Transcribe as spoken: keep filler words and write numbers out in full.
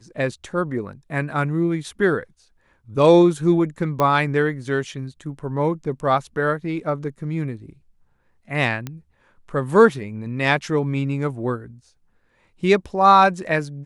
as turbulent and unruly spirits, those who would combine their exertions to promote the prosperity of the community, and perverting the natural meaning of words. He applauds as